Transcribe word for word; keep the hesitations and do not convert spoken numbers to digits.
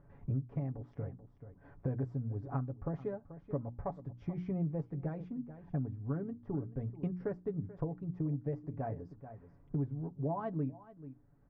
in Campbell Street. Ferguson was under pressure from a prostitution investigation and was rumoured to have been interested in talking to investigators. It was widely